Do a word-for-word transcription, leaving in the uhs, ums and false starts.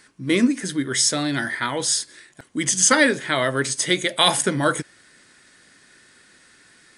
mainly because we were selling our house. We decided, however, to take it off the market.